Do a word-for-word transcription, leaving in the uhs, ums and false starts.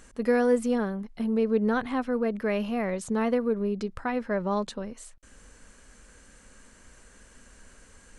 The girl is young, and we would not have her wed gray hairs, neither would we deprive her of all choice.